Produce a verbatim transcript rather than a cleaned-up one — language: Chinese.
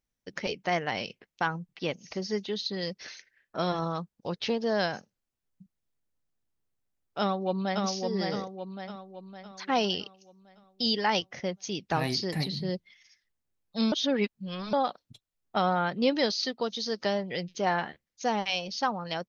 可以带来方便，可是就是呃，我觉得呃，我们呃，我们是呃，我们呃，我们太呃，我们依赖科技，导太太致就是嗯，是说呃，你有没有试过就是跟人家在上网聊